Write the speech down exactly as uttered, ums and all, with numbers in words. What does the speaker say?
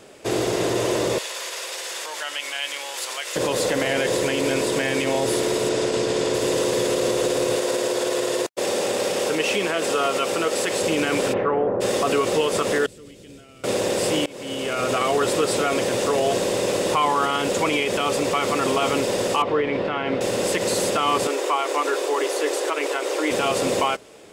Programming manuals, electrical schematics, maintenance manuals. The machine has uh, the Fanuc sixteen M control. I'll do a close-up here so we can uh, see the, uh, the hours listed on the control. Power on, twenty-eight thousand five hundred eleven. Operating time, six thousand five hundred forty-six. Cutting time, three thousand five hundred.